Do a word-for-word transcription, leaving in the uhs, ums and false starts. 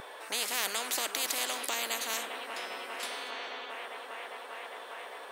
นี่ค่ะนมสดที่เทลงไปนะคะ